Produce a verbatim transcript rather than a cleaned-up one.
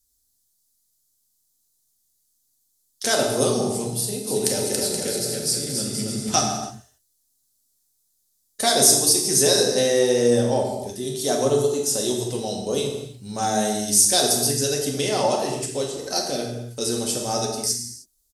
Cara, vamos, vamos sim, pô. Quero, quero, quero, quero, quero sim, mano. Ah. Cara, se você quiser, é... ó, eu tenho que, agora eu vou ter que sair, eu vou tomar um banho, mas, cara, se você quiser daqui meia hora, a gente pode ligar, cara, fazer uma chamada aqui.